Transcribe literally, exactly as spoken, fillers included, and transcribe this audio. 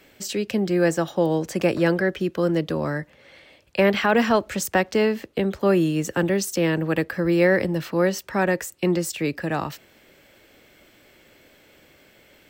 industry can do as a whole to get younger people in the door, and how to help prospective employees understand what a career in the forest products industry could offer.